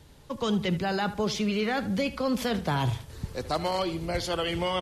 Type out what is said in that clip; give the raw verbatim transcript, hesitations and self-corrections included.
Contempla la posibilidad de concertar. Estamos inmersos ahora mismo